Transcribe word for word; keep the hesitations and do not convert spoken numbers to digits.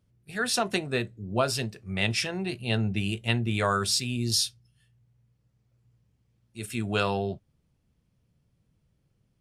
Here's something that wasn't mentioned in the N D R C's, if you will,